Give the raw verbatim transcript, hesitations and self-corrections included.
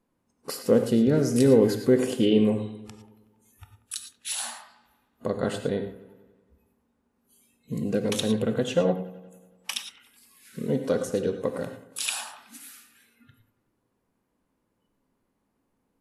Кстати, я сделал эс пи Хейну. Пока что и до конца не прокачал. Ну и так сойдет пока.